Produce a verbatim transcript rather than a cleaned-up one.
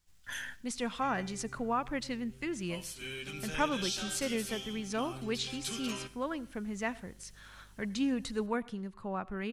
Mister Hodge is a cooperative enthusiast and probably considers that the result which he sees flowing from his efforts are due to the working of cooperation.